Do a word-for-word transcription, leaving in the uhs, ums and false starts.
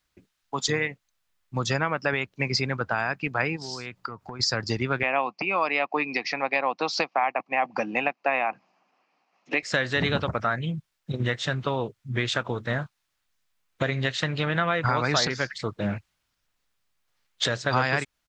मुझे मुझे ना मतलब एक ने किसी ने बताया कि भाई वो एक कोई सर्जरी वगैरह होती है और या कोई इंजेक्शन वगैरह होता है, उससे फैट अपने आप गलने लगता है यार। देख, सर्जरी का तो पता नहीं, इंजेक्शन तो बेशक होते हैं, पर इंजेक्शन के में ना भाई हाँ बहुत भाई, साइड उससे इफेक्ट्स होते हैं। जैसा हाँ अगर तू यार,